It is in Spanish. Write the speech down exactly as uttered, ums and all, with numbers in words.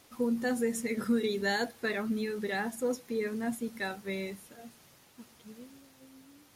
juntas de seguridad para unir brazos, piernas y cabezas.